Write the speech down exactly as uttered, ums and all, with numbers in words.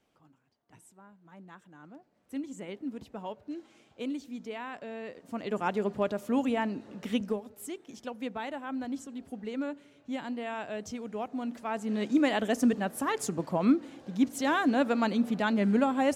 Konrad, das war mein Nachname. Ziemlich selten, würde ich behaupten. Ähnlich wie der äh, von Eldoradio-Reporter Florian Gregorczyk. Ich glaube, wir beide haben da nicht so die Probleme, hier an der äh, T U Dortmund quasi eine E-Mail-Adresse mit einer Zahl zu bekommen. Die gibt's ja, ne, wenn man irgendwie Daniel Müller heißt.